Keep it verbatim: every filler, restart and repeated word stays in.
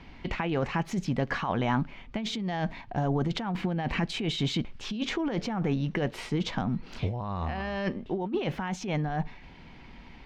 他有他自己的考量，但是呢，呃，我的丈夫呢，他确实是提出了这样的一个辞呈。哇，呃，我们也发现呢。